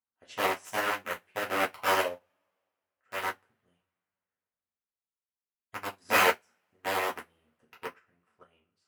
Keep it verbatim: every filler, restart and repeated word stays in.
I shall ascend the Piedra Toro triumphantly, and exult in the agony of the torturing flames.